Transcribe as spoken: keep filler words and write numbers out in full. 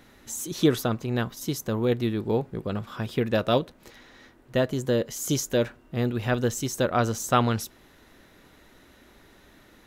hear something now. Sister, where did you go? You're gonna hear that out. That is the sister, and we have the sister as a summons.